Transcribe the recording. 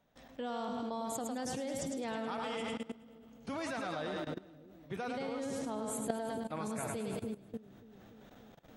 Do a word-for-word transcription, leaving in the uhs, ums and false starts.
र म सपना श्रेष्ठ यहाँ हामी दुवैजनालाई बिदा दिनुहोस्। नमस्कार।